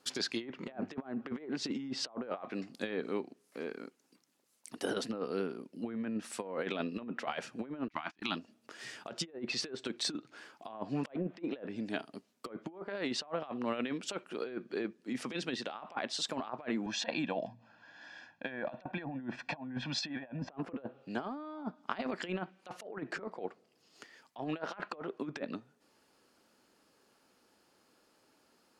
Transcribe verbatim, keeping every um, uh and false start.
det skete. Ja, det var en bevægelse i Saudi-Arabien. Øh, øh, der hedder sådan noget uh, Women for et eller andet, noget med Drive, Women on Drive, et eller andet. Og de havde eksisteret et stykke tid, og hun var ikke en del af det, hende her. Går i burka i Saudi-Arabien, og dem, så øh, øh, i forbindelse med sit arbejde, så skal hun arbejde i U S A i et år. Øh, og der bliver hun, kan hun ligesom se det andet samfund, der, nå, ej, hvor griner, der får det et kørekort. Og hun er ret godt uddannet.